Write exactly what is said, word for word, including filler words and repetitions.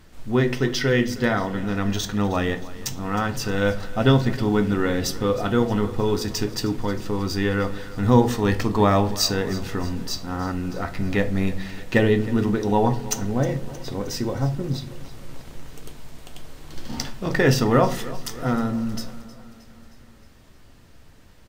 Wakeley trades down and then I'm just going to lay it. Alright, uh, I don't think it'll win the race, but I don't want to oppose it at two point four zero, and hopefully it'll go out uh, in front and I can get me get it a little bit lower and lay it. So let's see what happens. Okay, so we're off, and